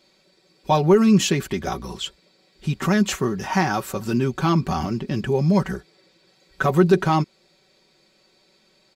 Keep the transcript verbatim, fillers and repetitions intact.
While wearing safety goggles, he transferred half of the new compound into a mortar, covered the compound